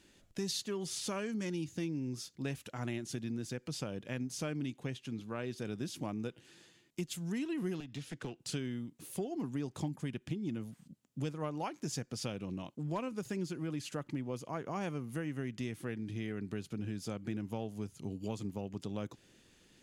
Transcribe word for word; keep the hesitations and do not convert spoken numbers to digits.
There's still so many things left unanswered in this episode and so many questions raised out of this one that it's really, really difficult to form a real concrete opinion of whether I like this episode or not. One of the things that really struck me was I, I have a very, very dear friend here in Brisbane who's uh, been involved with or was involved with the local